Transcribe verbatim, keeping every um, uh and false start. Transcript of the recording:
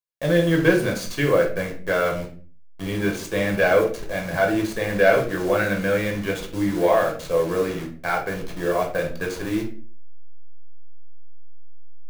And in your business too, I think um, you need to stand out. And how do you stand out? You're one in a million, just who you are. So really you tap into your authenticity